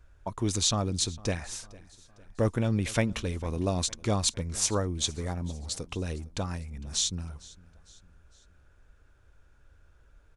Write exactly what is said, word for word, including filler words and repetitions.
Dark was the silence of death, broken only faintly by the last gasping throes of the animals that lay dying in the snow.